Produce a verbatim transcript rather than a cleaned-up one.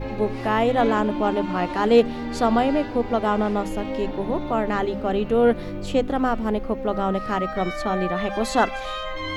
बोकाएर लानुपर्ने भएकाले समयमै खोप लगाउन नसकिएको हो। कर्णाली करिडोर क्षेत्रमा भने खोप लगाउने कार्यक्रम चलिरहेको छ।